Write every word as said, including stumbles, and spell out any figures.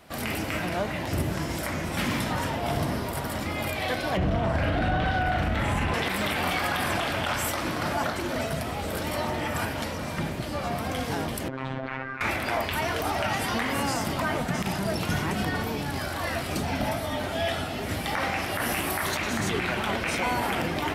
Okay. That's like more.